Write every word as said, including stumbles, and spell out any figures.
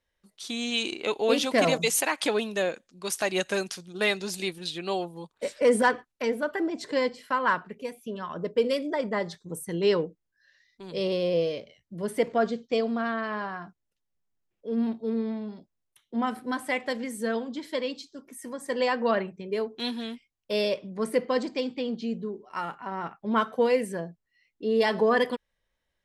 Que eu hoje eu queria ver, Então, será que eu ainda gostaria tanto lendo os livros de novo? é exa- é exatamente o que eu ia te falar, porque assim, ó, dependendo da idade que você leu, Hum, é, você pode ter uma, um- um- uma, uma certa visão diferente do que se você lê agora, entendeu? uhum, É, você pode ter entendido a, a- uma coisa e agora